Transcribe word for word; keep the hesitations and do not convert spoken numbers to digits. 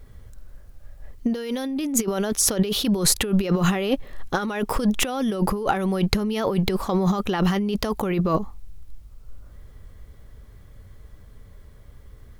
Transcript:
দৈনন্দিন জীৱনত স্বদেশী বস্তুৰ ব্যৱহাৰে আমাৰ ক্ষুদ্ৰ, লঘু আৰু মধ্যমীয়া উদ্যোগসমূহক লাভান্বিত কৰিব।